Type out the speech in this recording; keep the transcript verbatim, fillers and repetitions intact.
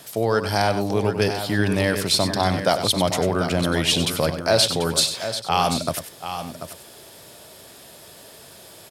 Ford had a little bit here and there for some time, but that was much older generations for like Escorts. Um,